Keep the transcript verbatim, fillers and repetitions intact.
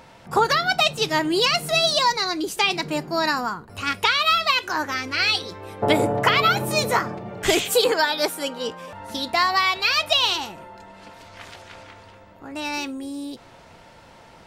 子供たちが見やすいようなのにしたいんだ、ペコーラは。宝箱がない。ぶっ殺すぞ。口悪すぎ。人はなぜこれみ